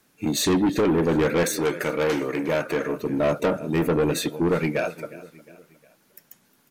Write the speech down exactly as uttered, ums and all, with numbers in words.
In seguito leva di arresto del carrello rigata e arrotondata, leva della sicura rigata.